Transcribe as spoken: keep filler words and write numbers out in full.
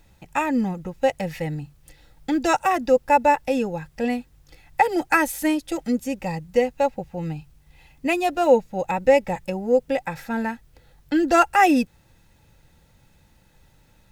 anɔ ɖoƒe eve me. Ŋdɔ ado kaba eye wòaklẽ. Enu asẽ tso ŋutigade ƒe ƒoƒo me. Nenye be wòƒo abe ga ewo kple afã la, ŋdɔ ayi